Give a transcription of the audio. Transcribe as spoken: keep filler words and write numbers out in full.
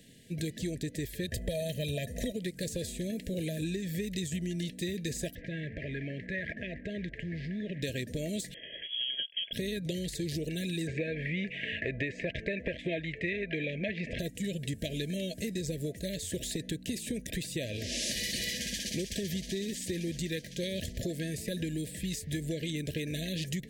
qui ont été faites par la Cour de cassation pour la levée des immunités de certains parlementaires attendent toujours des réponses. Dans ce journal, les avis de certaines personnalités de la magistrature du Parlement et des avocats sur cette question cruciale. Notre invité, c'est le directeur provincial de l'Office de voirie et drainage du